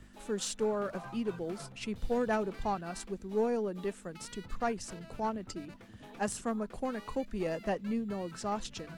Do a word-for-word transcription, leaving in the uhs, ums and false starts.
For store of eatables she poured out upon us with royal indifference to price and quantity, as from a cornucopia that knew no exhaustion,